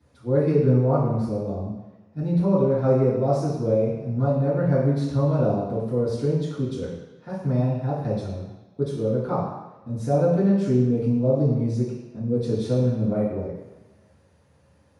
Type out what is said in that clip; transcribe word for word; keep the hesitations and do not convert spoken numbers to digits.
to where he had been wandering so long, and he told her how he had lost his way and might never have reached home at all but for a strange creature, half man, half hedgehog, which rode a cock, and sat up in a tree making lovely music, and which had shown him the right way.